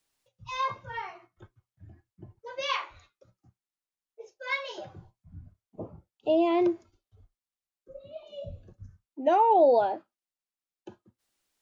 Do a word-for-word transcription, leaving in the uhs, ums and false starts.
Amber, come here. It's funny. And please. No.